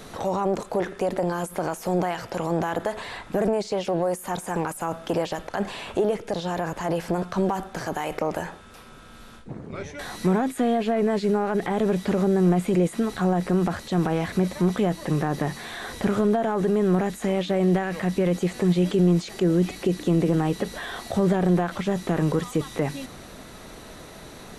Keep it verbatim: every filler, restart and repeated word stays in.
Қоғамдық көліктердің аздығы сондай-ақ тұрғындарды бірнеше жыл бойы сарсаңға салып келе жатқан электр жарығы тарифінің қымбаттығы да айтылды. Мұрат саяжайына жиналған әрбір тұрғынның мәселесін қала әкімі Бақытжан Баяхметов мұқият тыңдады. Тұрғындар алдымен Мұрат саяжайындағы кооперативтің жеке меншікке өтіп кеткендігін айтып, қолдарында құжаттарын көрсетті.